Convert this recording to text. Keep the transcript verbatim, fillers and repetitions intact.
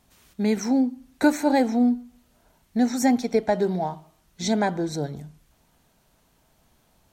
Mais vous, que ferez-vous ? Ne vous inquiétez pas de moi, j'ai ma besogne.